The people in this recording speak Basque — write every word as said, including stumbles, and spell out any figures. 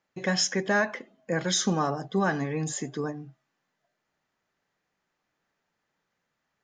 Ikasketak Erresuma Batuan egin zituen.